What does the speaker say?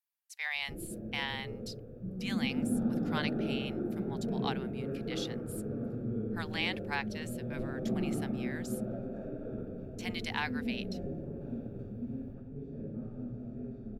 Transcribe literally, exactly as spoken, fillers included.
experience and dealings with chronic pain from multiple autoimmune conditions. Her land practice of over twenty some years tended to aggravate